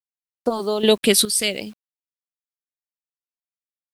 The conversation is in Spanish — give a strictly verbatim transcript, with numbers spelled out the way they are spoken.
todo lo que sucede.